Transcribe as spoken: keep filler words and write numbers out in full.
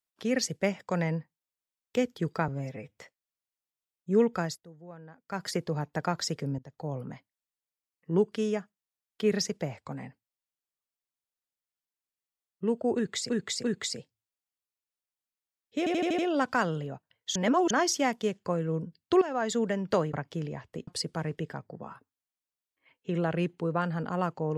Kirsi Pehkonen, Ketjukaverit. Julkaistu vuonna kaksituhattakaksikymmentäkolme. Lukija Kirsi Pehkonen. Luku yksi, yksi, yksi. Hilla Kallio, Nemo naisjääkiekkoilun tulevaisuuden toivora kiljahti lapsipari pikakuvaa. Hilla riippui vanhan alakoulun